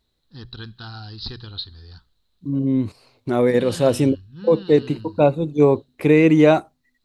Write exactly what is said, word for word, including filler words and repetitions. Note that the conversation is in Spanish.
Eh, treinta y siete horas y media. Mm, a ver, o sea, haciendo Mm, hipotético mm. caso, yo creería.